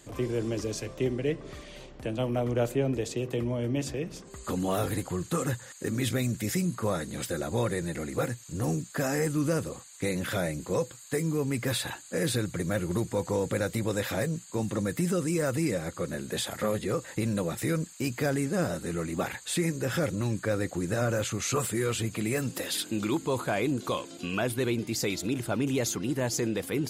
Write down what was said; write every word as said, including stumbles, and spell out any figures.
A partir del mes de septiembre tendrá una duración de siete a nueve meses. Como agricultor, en mis veinticinco años de labor en el olivar, nunca he dudado que en Jaén Coop tengo mi casa. Es el primer grupo cooperativo de Jaén comprometido día a día con el desarrollo, innovación y calidad del olivar, sin dejar nunca de cuidar a sus socios y clientes. Grupo Jaén Coop, más de veintiséis mil familias unidas en defensa